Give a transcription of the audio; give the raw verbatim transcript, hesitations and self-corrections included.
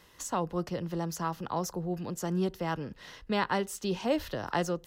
Nassaubrücke in Wilhelmshaven ausgehoben und saniert werden. Mehr als die Hälfte, also